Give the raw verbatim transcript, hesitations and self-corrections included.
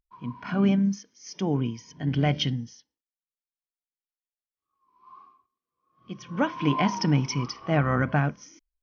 in poems, stories and legends. It's roughly estimated there are about